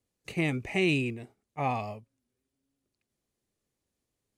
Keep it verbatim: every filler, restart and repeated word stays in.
campaign uh,